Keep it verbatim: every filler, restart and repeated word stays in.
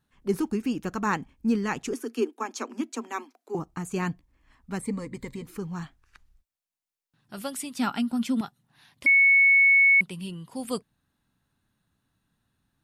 để giúp quý vị và các bạn nhìn lại chuỗi sự kiện quan trọng nhất trong năm của a sê an. Và xin mời biên tập viên Phương Hoa. Vâng, xin chào anh Quang Trung ạ. Tình hình khu vực